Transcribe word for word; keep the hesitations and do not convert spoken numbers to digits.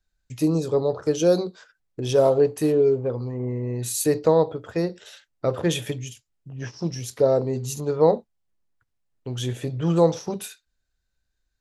du tennis vraiment très jeune. J'ai arrêté euh, vers mes sept ans à peu près. Après, j'ai fait du, du foot jusqu'à mes dix-neuf ans. Donc, j'ai fait douze ans de foot.